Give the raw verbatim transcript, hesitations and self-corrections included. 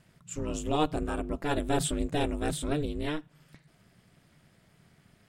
sullo slot, andare a bloccare verso l'interno, verso la linea,